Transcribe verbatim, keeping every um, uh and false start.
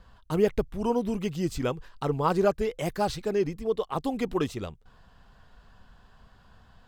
আমি একটা পুরোনো দুর্গে গিয়েছিলাম আর মাঝরাতে একা সেখানে রীতিমতো আতঙ্কে পড়েছিলাম।